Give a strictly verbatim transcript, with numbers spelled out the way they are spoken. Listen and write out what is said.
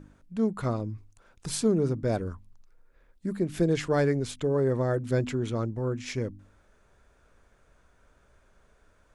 Do come. The sooner the better. You can finish writing the story of our adventures on board ship.